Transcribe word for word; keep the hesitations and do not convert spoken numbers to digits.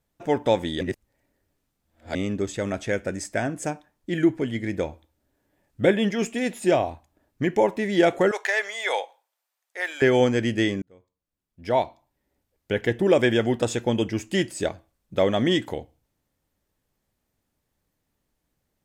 portò via. Venendosi a una certa distanza, il lupo gli gridò: «Bell'ingiustizia! Mi porti via quello che è mio!» E il leone, ridendo: «Già, perché tu l'avevi avuta secondo giustizia, da un amico».